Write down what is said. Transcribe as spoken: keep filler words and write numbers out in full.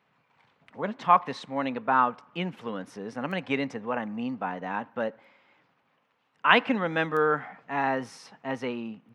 We're going to talk this morning about influences, and I'm going to get into what I mean by that, but I can remember as, as a